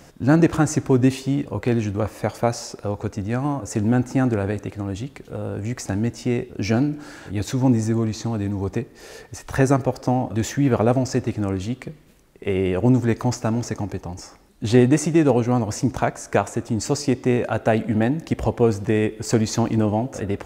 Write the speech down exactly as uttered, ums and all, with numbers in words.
L'un des principaux défis auxquels je dois faire face au quotidien, c'est le maintien de la veille technologique. Euh, vu que c'est un métier jeune, il y a souvent des évolutions et des nouveautés. C'est très important de suivre l'avancée technologique et renouveler constamment ses compétences. J'ai décidé de rejoindre Simtrax car c'est une société à taille humaine qui propose des solutions innovantes et des